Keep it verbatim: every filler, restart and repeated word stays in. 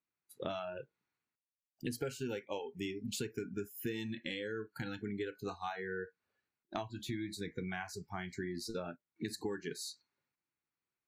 uh, especially like, oh, the just like the, the thin air, kind of like when you get up to the higher altitudes, like the massive pine trees, uh, it's gorgeous.